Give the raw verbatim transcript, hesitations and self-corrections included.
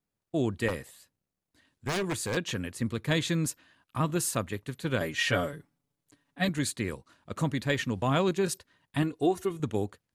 or death? Their research and its implications are the subject of today's show. Andrew Steele, a computational biologist and author of the book